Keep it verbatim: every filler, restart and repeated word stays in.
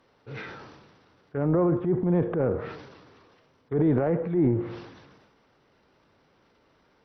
The Honorable Chief Minister very rightly